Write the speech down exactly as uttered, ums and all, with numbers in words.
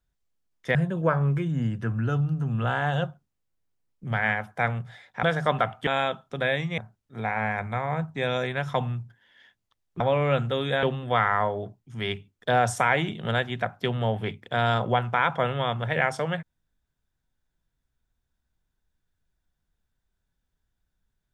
Sẽ thấy nó quăng cái gì tùm lum tùm la hết. Mà thằng nó sẽ không tập cho tôi để ý nha, là nó chơi nó không, Valorant tôi uh, chung vào việc uh, sấy, mà nó chỉ tập trung vào việc uh, one tap thôi, đúng không? Mà thấy đa số mấy